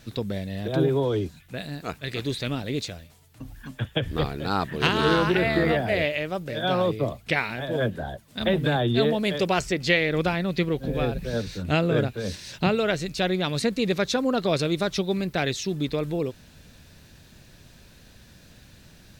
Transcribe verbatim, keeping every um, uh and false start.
Tutto bene, eh? Tu... voi. Beh, ah. Perché tu stai male, che c'hai? No, il Napoli. Ah, eh, vabbè, eh, vabbè, eh, dai. Lo so. Capo. Eh, dai. È, un, eh, momento, dai, è un momento eh, passeggero, dai, non ti preoccupare. Eh, certo, allora, certo. allora se ci arriviamo. Sentite, facciamo una cosa, vi faccio commentare subito al volo.